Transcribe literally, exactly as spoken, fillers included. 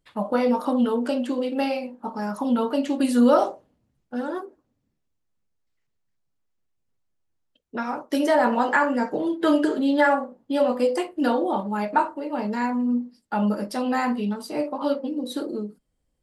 Bỏ quên mà không nấu canh chua với me hoặc là không nấu canh chua với dứa. Đó. Đó, tính ra là món ăn là cũng tương tự như nhau nhưng mà cái cách nấu ở ngoài Bắc với ngoài Nam, ở, ở trong Nam thì nó sẽ có hơi có một sự